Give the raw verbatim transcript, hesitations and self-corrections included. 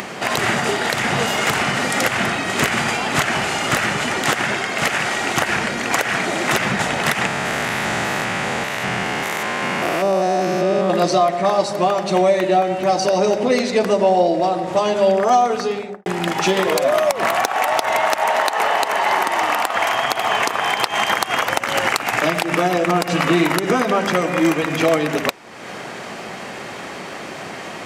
As our cast march away down Castle Hill, please give them all one final rousing cheer. Thank you very much indeed. We very much hope you've enjoyed the